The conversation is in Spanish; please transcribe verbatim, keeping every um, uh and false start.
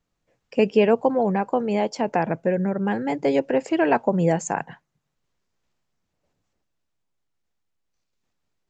que quiero como una comida chatarra, pero normalmente yo prefiero la comida sana.